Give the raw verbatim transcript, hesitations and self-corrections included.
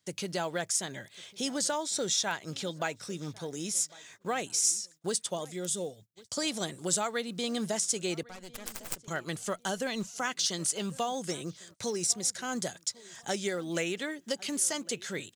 the Cadell Rec Center. He was also shot and killed by Cleveland police. Rice was twelve years old. Cleveland was already being investigated by the Justice Department for other infractions involving police misconduct. A year later, the consent decree.